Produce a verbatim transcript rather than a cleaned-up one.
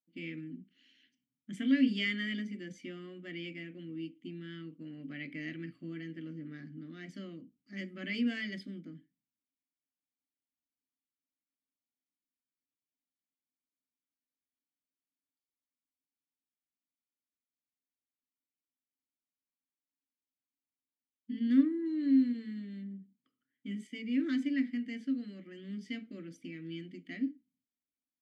em, hacer la villana de la situación para ella quedar como víctima o como para quedar mejor ante los demás, ¿no? A eso, a- por ahí va el asunto. No, ¿en serio? ¿Hace la gente eso como renuncia por hostigamiento y tal?